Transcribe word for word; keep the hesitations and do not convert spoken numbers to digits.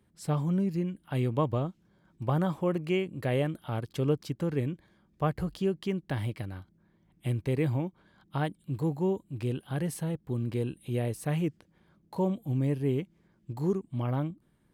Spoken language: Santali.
ᱥᱟᱦᱱᱤ ᱨᱤᱱ ᱟᱭᱳᱼᱵᱟᱵᱟ ᱵᱟᱱᱟᱦᱚᱲ ᱜᱮ ᱜᱟᱭᱟᱱ ᱟᱨ ᱪᱚᱞᱚᱛ ᱪᱤᱛᱟᱹᱨ ᱨᱮᱱ ᱯᱟᱴᱷᱚᱠᱤᱭᱟᱹ ᱠᱤᱱ ᱛᱟᱦᱮᱸ ᱠᱟᱱᱟ, ᱮᱱᱛᱮᱨᱮᱦᱚᱸ ᱟᱡ ᱜᱚᱜᱚ ᱜᱮᱞᱟᱨᱮᱥᱟᱭ ᱯᱩᱱᱜᱮᱞ ᱮᱭᱟᱭ ᱥᱟᱹᱦᱤᱛ ᱠᱚᱢ ᱩᱢᱮᱨ ᱨᱮᱭ ᱜᱩᱨ ᱢᱟᱲᱟᱝ